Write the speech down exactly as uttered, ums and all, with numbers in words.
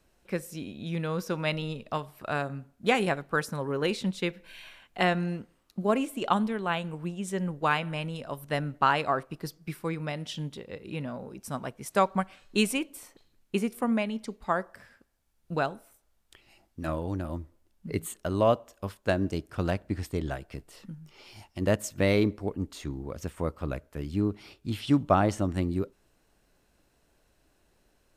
because you know so many of, um, yeah, you have a personal relationship. Um, what is the underlying reason why many of them buy art? Because before you mentioned, uh, you know, it's not like the stock market. Is it, is it for many to park wealth? No, no. It's a lot of them, they collect because they like it. Mm-hmm. And that's very important too, as a for a collector. You, if you buy something, you